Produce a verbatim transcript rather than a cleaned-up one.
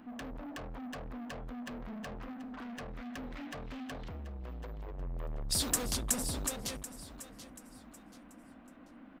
Сука, сука, сука,